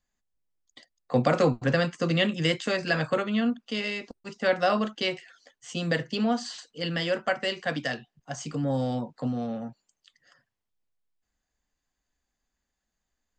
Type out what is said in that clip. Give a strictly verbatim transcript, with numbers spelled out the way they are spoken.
Comparto completamente tu opinión y de hecho es la mejor opinión que pudiste haber dado porque si invertimos el mayor parte del capital, así como, como